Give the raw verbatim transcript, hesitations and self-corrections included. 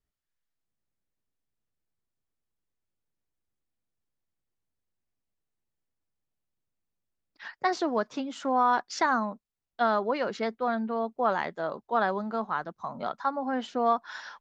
但是我听说像，呃，我有些多伦多过来的，过来温哥华的朋友，他们会说，